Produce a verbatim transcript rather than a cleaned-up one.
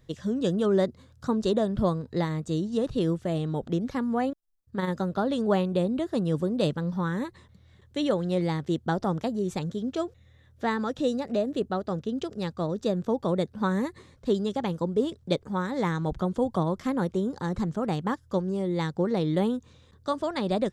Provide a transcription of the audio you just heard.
Việc hướng dẫn du lịch không chỉ đơn thuần là chỉ giới thiệu về một điểm tham quan, mà còn có liên quan đến rất là nhiều vấn đề văn hóa. Ví dụ như là việc bảo tồn các di sản kiến trúc. Và mỗi khi nhắc đến việc bảo tồn kiến trúc nhà cổ trên phố cổ Địch Hóa, thì như các bạn cũng biết, Địch Hóa là một con phố cổ khá nổi tiếng ở thành phố Đài Bắc cũng như là của Đài Loan. Con phố này đã được